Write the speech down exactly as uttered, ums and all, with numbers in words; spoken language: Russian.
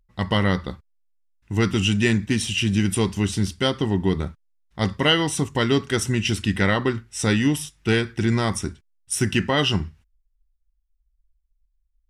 аппарата. В этот же день тысяча девятьсот восемьдесят пятого года отправился в полет космический корабль «Союз Т тринадцать» с экипажем